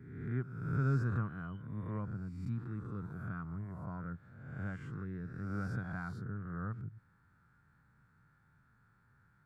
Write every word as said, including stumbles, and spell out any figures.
For those that don't know, he grew up in a deeply political family. Your father actually is the U S ambassador in Europe.